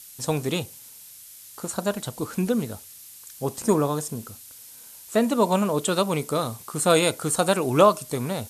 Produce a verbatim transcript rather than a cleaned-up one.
성들이 그 사다리를 잡고 흔듭니다. 어떻게 올라가겠습니까? 샌드버거는 어쩌다 보니까 그 사이에 그 사다리를 올라갔기 때문에